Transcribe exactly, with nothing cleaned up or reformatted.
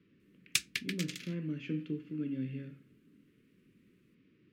You must try mushroom tofu when you're here.